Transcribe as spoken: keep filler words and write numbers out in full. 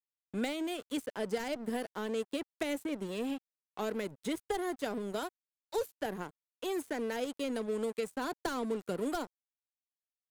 میں نے اس عجائب گھر آنے کے پیسے دیے ہیں اور میں جس طرح چاہوں گا اس طرح ان صناعی کے نمونوں کے ساتھ تعامل کروں گا۔